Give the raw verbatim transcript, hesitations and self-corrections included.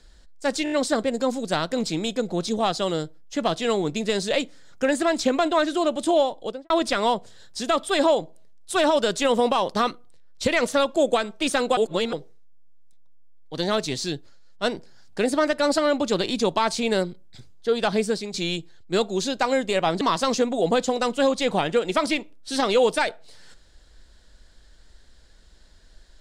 在金融市场变得更复杂、更紧密、更国际化的时候呢，确保金融稳定这件事，哎，葛伦斯潘前半段还是做得不错哦。我等一下会讲哦。直到最后，最后的金融风暴，他前两次他都过关，第三关我我我等一下会解释。嗯，葛伦斯潘在刚上任不久的一九八七呢，就遇到黑色星期一，美国股市当日跌了百分之，马上宣布我们会充当最后借款人，就你放心，市场有我在。